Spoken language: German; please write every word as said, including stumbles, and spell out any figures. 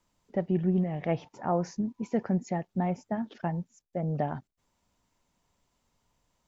der Violine rechts außen ist der Konzertmeister Franz Benda.